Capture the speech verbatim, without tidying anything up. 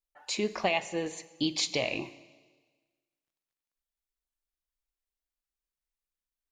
two classes each day.